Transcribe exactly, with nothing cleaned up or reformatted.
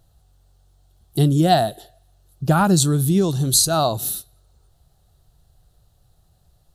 And yet, God has revealed himself